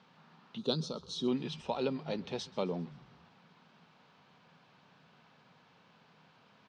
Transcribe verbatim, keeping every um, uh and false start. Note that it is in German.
Die ganze Aktion ist vor allem ein Testballon.